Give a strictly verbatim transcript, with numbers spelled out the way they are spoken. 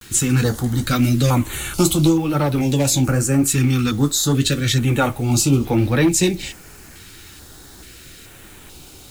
în Republica Moldova. În studioul Radio Moldova sunt prezenți Emil Guțu, vicepreședinte al Consiliului Concurenței,